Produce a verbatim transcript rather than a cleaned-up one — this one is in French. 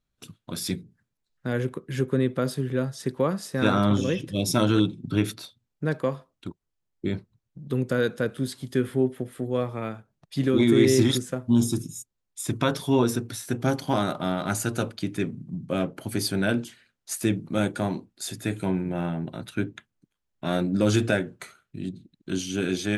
aussi. Ah, je, co- je connais pas celui-là. C'est quoi? C'est C'est un un, truc de jeu- drift? ouais, c'est un jeu de drift. D'accord. Tout. Oui, Donc, tu as, tout ce qu'il te faut pour pouvoir euh, oui, oui, piloter c'est et tout juste, ça. c'est c'est pas trop, c'est- c'était pas trop un, un- un setup qui était euh, professionnel. C'était euh, comme, c'était comme euh, un truc, un Logitech G- G-